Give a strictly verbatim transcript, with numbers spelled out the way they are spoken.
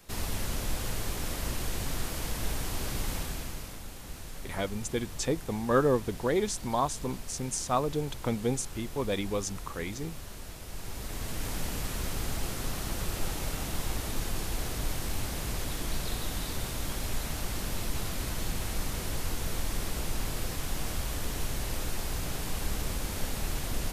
Heavens, did it take the murder of the greatest Muslim since Saladin to convince people that he wasn't crazy?